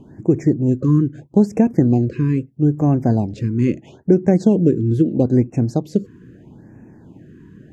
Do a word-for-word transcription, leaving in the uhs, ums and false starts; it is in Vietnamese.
Của chuyện nuôi con, podcast về mang thai, nuôi con và làm cha mẹ, được tài trợ bởi ứng dụng Đọt Lịch chăm sóc sức